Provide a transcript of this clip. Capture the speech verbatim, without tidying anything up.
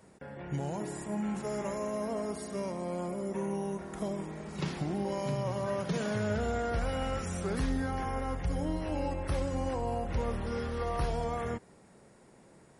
मौसम जरा सा रूठा हुआ है, सैयारा तू तो बदला।